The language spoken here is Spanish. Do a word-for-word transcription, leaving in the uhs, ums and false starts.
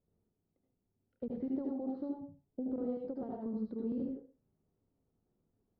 ¿Existe un curso, un proyecto para construir